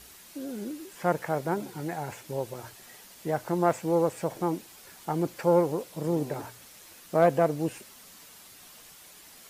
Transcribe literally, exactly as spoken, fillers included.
सरकारdan हामी asboba. Yakın asboba soxnam ami tol ruda. Ve darbus